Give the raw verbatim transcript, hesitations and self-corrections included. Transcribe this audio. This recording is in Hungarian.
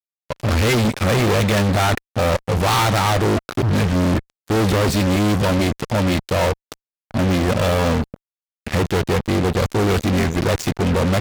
a helyi, a helyi legendák, a Várárok nevű földrajzi név, amit, amit a, ami a helytörténeti vagy a földrajzi név lexikonban